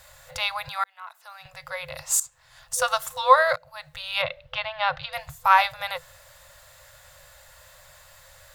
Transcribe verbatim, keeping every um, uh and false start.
a day when you are not feeling the greatest. So the floor would be getting up even five minutes